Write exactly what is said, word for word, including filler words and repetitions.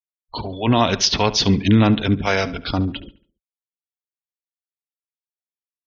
Corona als Tor zum Inland Empire bekannt.